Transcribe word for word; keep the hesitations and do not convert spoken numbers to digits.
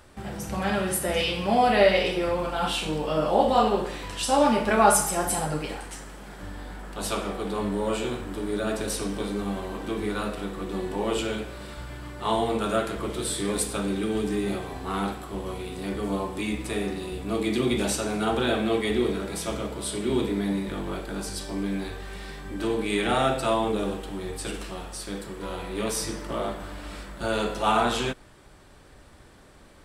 Spomenuli ste i more i ovu našu obalu. Što vam je prva asocijacija na Dugi Rat? Pa svakako Dom Bože. Dugi Rat, ja sam upoznao Dugi Rat preko Dom Bože, a onda dakako tu su i ostali ljudi, evo Marko i njegova obitelj i mnogi drugi, da sad ne nabrajam mnoge ljude, dakle svakako su ljudi meni ovaj, kada se spomene Dugi Rat, a onda evo tu je crkva Svetoga Josipa, e, plaže.